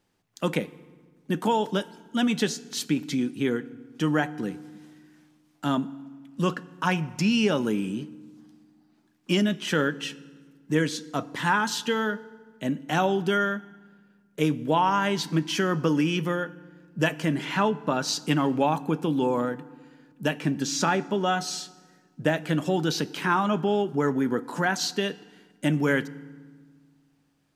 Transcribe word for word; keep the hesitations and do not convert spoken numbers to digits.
Okay, Nicole, let, let me just speak to you here directly. Um, look, ideally, in a church, there's a pastor, an elder, a wise, mature believer that can help us in our walk with the Lord, that can disciple us, that can hold us accountable where we request it and where